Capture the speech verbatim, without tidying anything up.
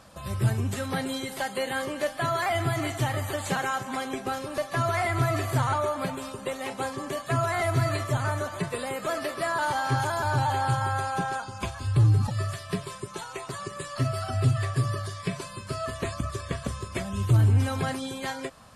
गंज money Sadarang तवय money चरस शराब मनी बंग तवय मनी साव मनी दिल बंद तवय मनी जानो दिल बंद जा मनी फन मनी